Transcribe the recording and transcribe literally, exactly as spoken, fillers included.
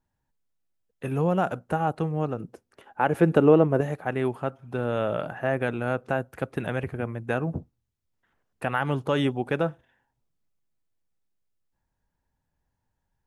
اللي هو لا بتاع توم هولاند. عارف انت اللي هو لما ضحك عليه وخد آه، حاجة اللي هي بتاعت كابتن امريكا كان مداله. كان عامل طيب وكده.